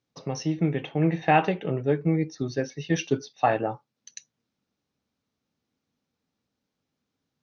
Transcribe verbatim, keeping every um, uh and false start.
aus massivem Beton gefertigt und wirken wie zusätzliche Stützpfeiler.